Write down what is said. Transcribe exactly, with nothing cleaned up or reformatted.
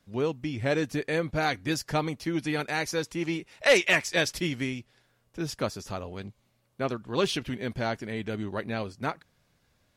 will be headed to Impact this coming Tuesday on Access T V, A X S T V, to discuss his title win. Now, the relationship between Impact and A E W right now is not